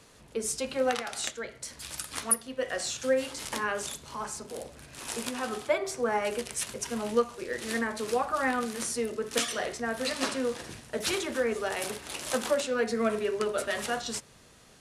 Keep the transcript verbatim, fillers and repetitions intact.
is stick your leg out straight. You want to keep it as straight as possible. If you have a bent leg, it's, it's going to look weird. You're going to have to walk around in the suit with bent legs. Now, if you're going to do a digitigrade leg, of course your legs are going to be a little bit bent. That's just